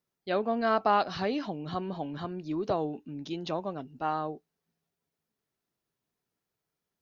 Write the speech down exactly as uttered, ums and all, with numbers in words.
有個亞伯喺紅磡紅磡繞道唔見左個銀包